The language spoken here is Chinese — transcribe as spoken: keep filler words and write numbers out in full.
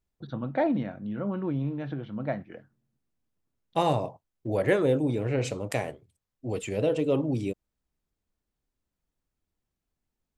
什么概念啊？你认为露营应该是个什么感觉？哦，我认为露营是什么概念？我觉得这个露营。